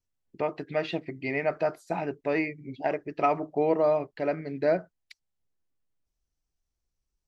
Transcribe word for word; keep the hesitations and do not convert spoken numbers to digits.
تقعد تتمشى في الجنينة بتاعت الساحل الطيب، مش عارف إيه، تلعبوا كورة، الكلام من ده.